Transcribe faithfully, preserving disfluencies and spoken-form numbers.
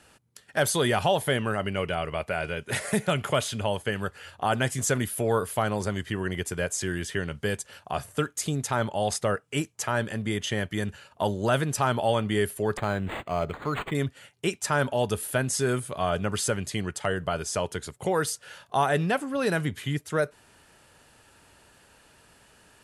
Absolutely, yeah. Hall of Famer. I mean, no doubt about that. that unquestioned Hall of Famer. Uh, nineteen seventy-four Finals M V P. We're going to get to that series here in a bit. Uh, thirteen-time All-Star, eight-time N B A champion, eleven-time All-N B A, four-time uh, the first team, eight-time All-Defensive, uh, number seventeen, retired by the Celtics, of course, uh, and never really an M V P threat.